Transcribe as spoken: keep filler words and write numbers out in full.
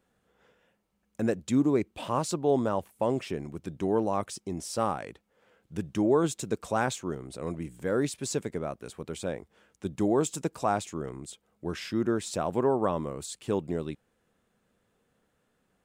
and that due to a possible malfunction with the door locks inside, the doors to the classrooms, I want to be very specific about this, what they're saying, the doors to the classrooms where shooter Salvador Ramos killed nearly